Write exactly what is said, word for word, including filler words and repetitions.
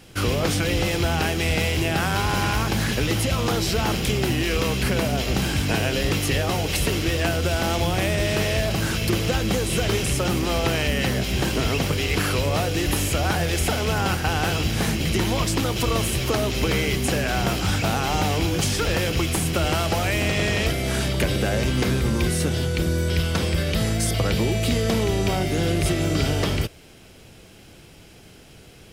Похожий на меня летел на жаркий юг, летел к себе домой, туда, где за весной приходится весна, где можно просто быть, а лучше быть с тобой. Когда я не вернулся с прогулки у магазина,